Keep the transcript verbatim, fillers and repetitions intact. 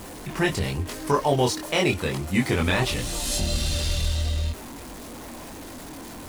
Printing for almost anything you can imagine.